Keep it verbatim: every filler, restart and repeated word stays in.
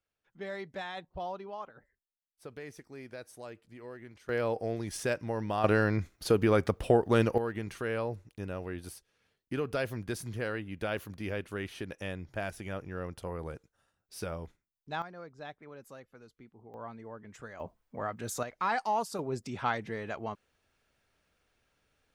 very bad quality water. So basically, that's like the Oregon Trail only set more modern. So it'd be like the Portland Oregon Trail, you know, where you just you don't die from dysentery, you die from dehydration and passing out in your own toilet. So now I know exactly what it's like for those people who are on the Oregon Trail, where I'm just like, I also was dehydrated at one.